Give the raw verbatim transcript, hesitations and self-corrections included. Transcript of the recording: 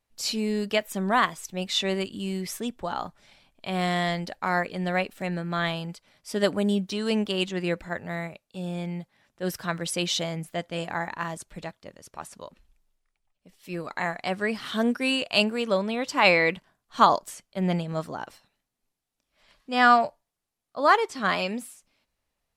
to get some rest. Make sure that you sleep well and are in the right frame of mind so that when you do engage with your partner in those conversations, that they are as productive as possible. If you are ever hungry, angry, lonely, or tired, halt in the name of love. Now, a lot of times